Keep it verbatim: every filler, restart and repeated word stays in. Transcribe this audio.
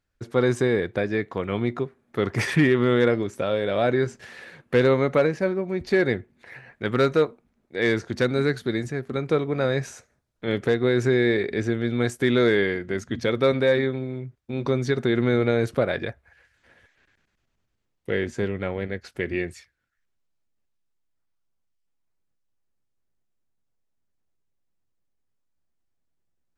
Es por ese detalle económico, porque sí me hubiera gustado ir a varios, pero me parece algo muy chévere. De pronto, eh, escuchando esa experiencia, de pronto alguna vez me pego ese, ese mismo estilo de, de escuchar donde hay un, un concierto, e irme de una vez para allá. Puede ser una buena experiencia.